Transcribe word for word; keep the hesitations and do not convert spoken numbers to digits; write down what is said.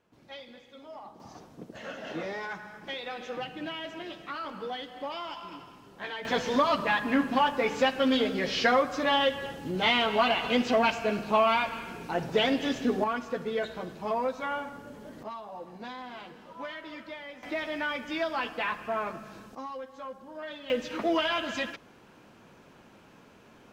Hey, Mister Moss. Yeah? Hey, don't you recognize me? I'm Blake Barton. And I just love that new part they set for me at your show today. Man, what an interesting part. A dentist who wants to be a composer? Oh, man. Where do you guys get an idea like that from? Oh, it's so brilliant. Where does it